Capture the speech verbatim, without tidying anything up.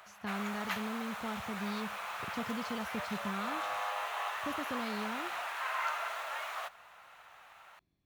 standard, non mi importa di ciò che dice la società. Questa sono io.